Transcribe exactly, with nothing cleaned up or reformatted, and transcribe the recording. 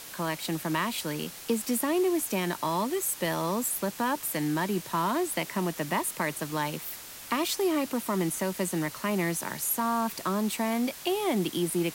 collection from Ashley is designed to withstand all the spills, slip-ups, and muddy paws that come with the best parts of life. Ashley high-performance sofas and recliners are soft, on-trend, and easy to